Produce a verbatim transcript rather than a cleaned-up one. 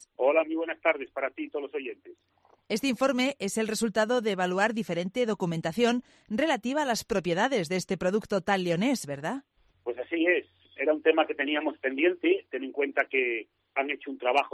Hola, muy buenas tardes para ti y todos los oyentes. Este informe es el resultado de evaluar diferente documentación relativa a las propiedades de este producto tan leonés, ¿verdad? Pues así es. Era un tema que teníamos pendiente, ten en cuenta que han hecho un trabajo